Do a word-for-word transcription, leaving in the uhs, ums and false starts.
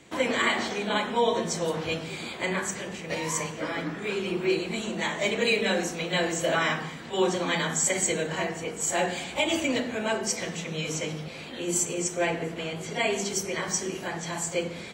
Thing that I actually like more than talking, and that's country music, and I really, really mean that. Anybody who knows me knows that I am borderline obsessive about it, so anything that promotes country music is, is great with me, and today has just been absolutely fantastic.